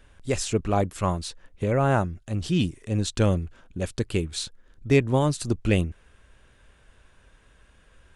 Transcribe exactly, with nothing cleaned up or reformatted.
"Yes," replied Franz, "here I am," and he, in his turn, left the caves. They advanced to the plain.